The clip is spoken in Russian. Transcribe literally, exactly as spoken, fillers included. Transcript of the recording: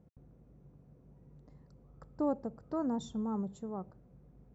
кто то кто наша мама чувак